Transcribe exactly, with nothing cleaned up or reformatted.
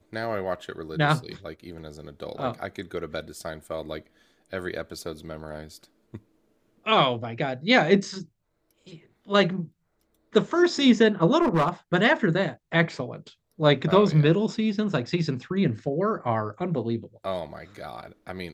Now I watch it religiously, no. like even as an adult. Oh. Like I could go to bed to Seinfeld, like every episode's memorized. Oh my God. Yeah, it's like the first season, a little rough, but after that, excellent. Like those oh, yeah. middle seasons, like season three and four are unbelievable. Oh my God. I mean,